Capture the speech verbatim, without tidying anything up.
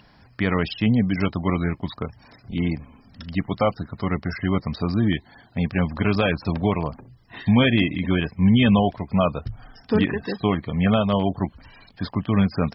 первое чтение бюджета города Иркутска, и депутаты, которые пришли в этом созыве, они прям вгрызаются в горло мэрии и говорят: мне на округ надо столько, столько. Мне надо на округ физкультурный центр,